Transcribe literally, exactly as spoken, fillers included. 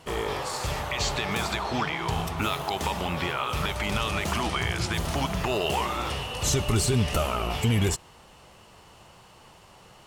Este mes de julio, la Copa Mundial de Final de Clubes de Fútbol se presenta en el